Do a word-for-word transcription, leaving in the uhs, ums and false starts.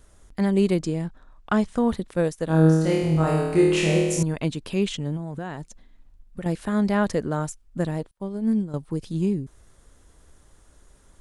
And Alida dear, I thought at first that I was saved by your good traits and your education and all that, but I found out at last that I had fallen in love with you.